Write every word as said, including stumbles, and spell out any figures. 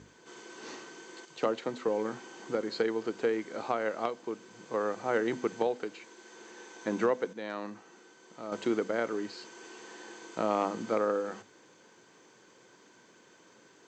charge controller that is able to take a higher output or a higher input voltage and drop it down uh, to the batteries uh, that are